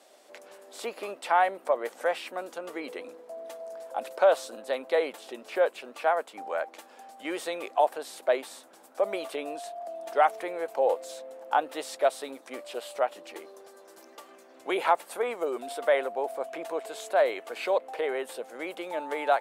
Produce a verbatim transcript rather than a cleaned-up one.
seeking time for refreshment and reading, and persons engaged in church and charity work, using the office space for meetings, drafting reports, and discussing future strategy. We have three rooms available for people to stay for short periods of reading and relaxation.